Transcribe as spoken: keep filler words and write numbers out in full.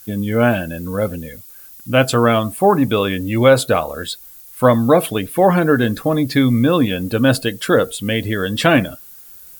billion yuan in revenue. That's around forty billion U S dollars from roughly four hundred twenty-two million domestic trips made here in China.